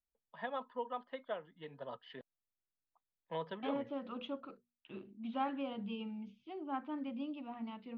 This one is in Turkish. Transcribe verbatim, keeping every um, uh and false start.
hemen program tekrar yeniden akışıyor. Anlatabiliyor muyum? Evet evet, o çok e, güzel bir yere değinmişsin. Zaten dediğin gibi hani atıyorum